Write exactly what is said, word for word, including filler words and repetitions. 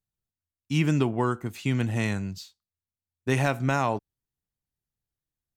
even the work of human hands. They have mouths,